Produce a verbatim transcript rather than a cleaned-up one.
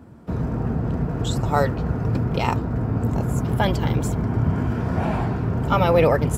Which is hard. Yeah, that's fun times. On my way to Oregon State.